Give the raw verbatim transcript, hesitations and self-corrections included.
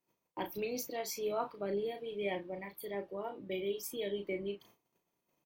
Administrazioak baliabideak banatzerakoan bereizi egiten ditu.